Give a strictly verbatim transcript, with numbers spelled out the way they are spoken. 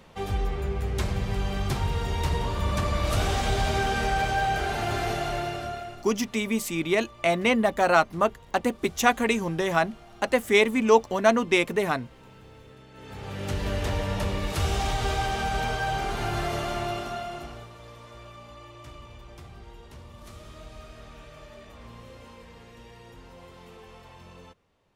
ਕੁਝ TV serial ਇੰਨੇ ਨਕਾਰਾਤਮਕ ਅਤੇ ਪਿਛਾਖੜੀ ਹੁੰਦੇ ਹਨ ਅਤੇ ਫਿਰ ਵੀ ਲੋਕ ਉਨ੍ਹਾਂ ਨੂੰ ਦੇਖਦੇ ਹਨ।